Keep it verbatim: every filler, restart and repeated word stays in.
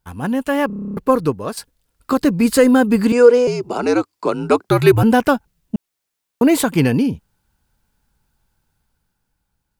सामान्यतया पर्दो बस कतै बिचैमा बिग्रियो रे भनेर कन्डक्टरले भन्दा त हुनै सकिन नि।